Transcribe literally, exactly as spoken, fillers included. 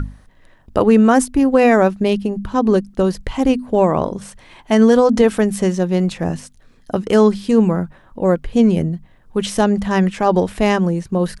But we must beware of making public those petty quarrels and little differences of interest, of ill humor or opinion, which sometimes trouble families most